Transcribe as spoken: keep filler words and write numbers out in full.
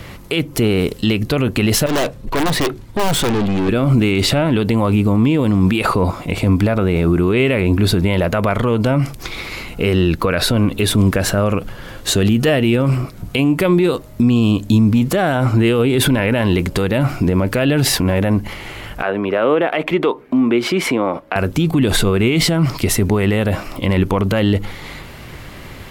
Este lector que les habla conoce un solo libro de ella, lo tengo aquí conmigo en un viejo ejemplar de Bruguera, que incluso tiene la tapa rota. El corazón es un cazador solitario. En cambio, mi invitada de hoy es una gran lectora de McCullers, una gran admiradora. Ha escrito un bellísimo artículo sobre ella que se puede leer en el portal